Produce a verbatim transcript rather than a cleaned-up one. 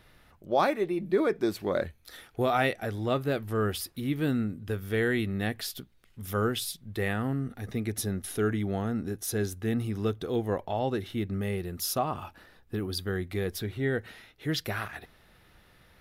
Why did he do it this way? Well, I, I love that verse. Even the very next verse down, I think it's in thirty-one, that says, then he looked over all that he had made and saw that it was very good. So here, here's God.